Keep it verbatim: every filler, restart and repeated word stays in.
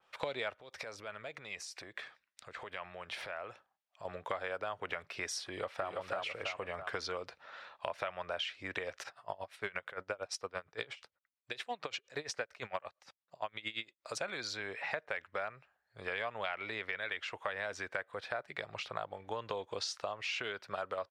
A Karrier Podcastben megnéztük, hogy hogyan mondj fel a munkahelyeden, hogyan készülj a felmondásra, és hogyan közöld a felmondás hírét a főnököddel, ezt a döntést. De egy fontos részlet kimaradt, ami az előző hetekben, ugye január lévén elég sokan jelzitek, hogy hát igen, mostanában gondolkoztam, sőt, már be